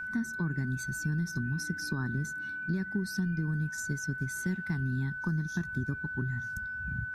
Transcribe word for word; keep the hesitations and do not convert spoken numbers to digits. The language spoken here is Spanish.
Estas organizaciones homosexuales le acusan de un exceso de cercanía con el Partido Popular.